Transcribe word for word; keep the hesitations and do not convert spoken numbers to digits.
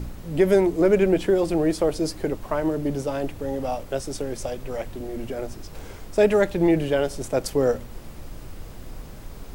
Given limited materials and resources, could a primer be designed to bring about necessary site-directed mutagenesis? Site-directed mutagenesis, that's where